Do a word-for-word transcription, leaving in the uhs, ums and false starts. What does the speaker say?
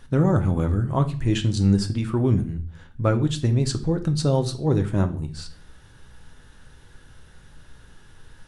There are, however, occupations in the city for women, by which they may support themselves or their families.